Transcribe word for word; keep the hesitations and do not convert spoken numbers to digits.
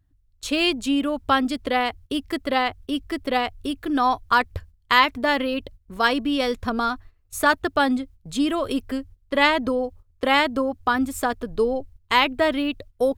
छे जीरो पंज त्रै इक त्रै इक त्रै इक नौ अट्ठ ऐट द रेट वाईबीऐल्ल थमां सत्त पंज जीरो इक त्रै दो त्रै दो पंज सत्त दो ऐट द रेट ओ